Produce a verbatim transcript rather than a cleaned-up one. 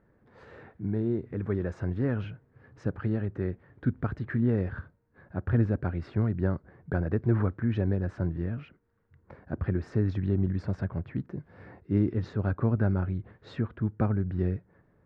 Mais elle voyait la Sainte Vierge. Sa prière était toute particulière. Après les apparitions, eh bien, Bernadette ne voit plus jamais la Sainte Vierge. Après le seize juillet mille huit cent cinquante-huit, et elle se raccorde à Marie, surtout par le biais